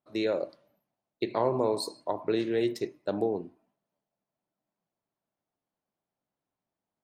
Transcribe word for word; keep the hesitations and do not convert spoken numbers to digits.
the Earth, it almost obliterated the Moon.